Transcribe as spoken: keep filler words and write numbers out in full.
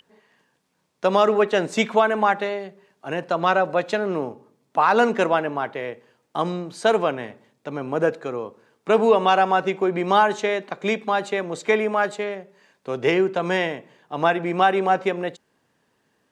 તમારું વચન શીખવાને માટે અને તમારા વચનનું પાલન કરવાને માટે અમ સર્વને તમે મદદ કરો. પ્રભુ, અમારામાંથી કોઈ બીમાર છે, તકલીફમાં છે, મુશ્કેલીમાં છે, તો દેવ તમે અમારી બીમારીમાંથી અમને